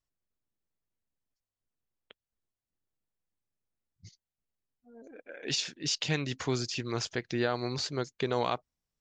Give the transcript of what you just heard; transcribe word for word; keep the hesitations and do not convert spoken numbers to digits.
Ich, ich kenne die positiven Aspekte, ja, man muss immer genau